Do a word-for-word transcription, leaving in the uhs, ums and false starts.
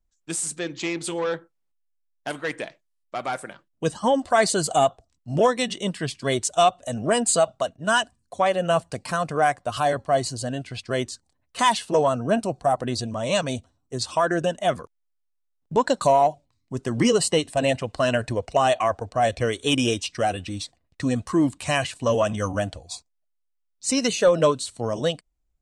This has been James Orr. Have a great day. Bye-bye for now. With home prices up, mortgage interest rates up, and rents up, but not quite enough to counteract the higher prices and interest rates, cash flow on rental properties in Miami is harder than ever. Book a call with the Real Estate Financial Planner to apply our proprietary eighty-eight strategies to improve cash flow on your rentals. See the show notes for a link